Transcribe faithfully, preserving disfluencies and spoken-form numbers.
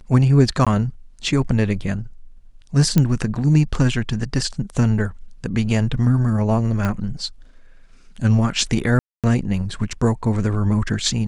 When he was gone, she opened it again, listened with a gloomy pleasure to the distant thunder that began to murmur along the mountains, and watched the air lightnings which broke over the remoter scene.